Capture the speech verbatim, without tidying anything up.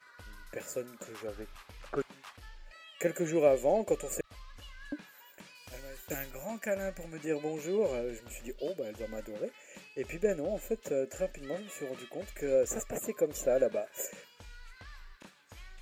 une personne que j'avais connue quelques jours avant, quand on s'est... Elle m'a fait un grand câlin pour me dire bonjour. Je me suis dit, oh, bah, elle doit m'adorer. Et puis, ben non, en fait, très rapidement, je me suis rendu compte que ça se passait comme ça, là-bas.